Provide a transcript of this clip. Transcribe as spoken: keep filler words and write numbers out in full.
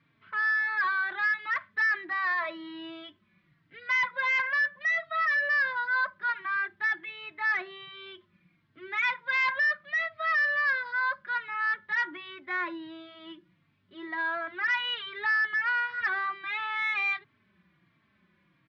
Haramatan daik Megvallok, megvallok a naltabidaig Megvallok, megvallok a naltabidaig Ilona, Ilona, meg